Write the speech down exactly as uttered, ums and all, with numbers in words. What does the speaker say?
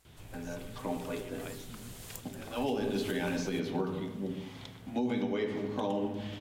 and then chrome plate things. And the whole industry, honestly, is working, moving away from chrome.